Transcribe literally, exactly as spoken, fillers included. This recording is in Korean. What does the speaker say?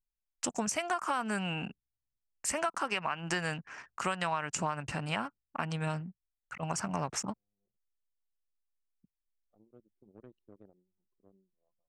조금 생각하는, 생각하게 만드는 그런 영화를 좋아하는 편이야? 아니면 그런 거 상관없어? 아무래도 좀 오래 기억에 남는 그런 영화가